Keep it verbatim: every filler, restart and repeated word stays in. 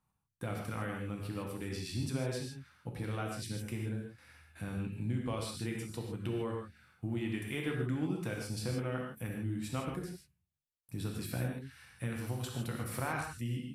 David en Arjan, dankjewel voor deze zienswijze op je relaties met kinderen. Um, nu pas dringt het tot me door hoe je dit eerder bedoelde tijdens een seminar en nu snap ik het. Dus dat is fijn. En vervolgens komt er een vraag die